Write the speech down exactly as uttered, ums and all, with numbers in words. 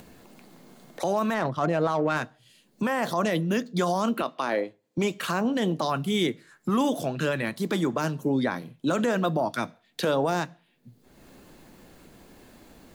เพราะว่าแม่ของเขาเนี่ยเล่าว่าแม่เขาเนี่ยนึกย้อนกลับไปมีครั้งหนึ่งตอนที่ลูกของเธอเนี่ยที่ไปอยู่บ้านครูใหญ่แล้วเดินมาบอกกับเธอว่า